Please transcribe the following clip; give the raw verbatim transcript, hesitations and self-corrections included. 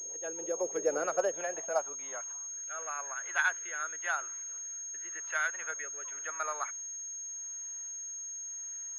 اجل من جابوك في الجنة، أنا خذيت من عندك ثلاث وقيات. الله الله، إذا عاد فيها مجال زيد تساعدني فبيض وجهه، جمل الله.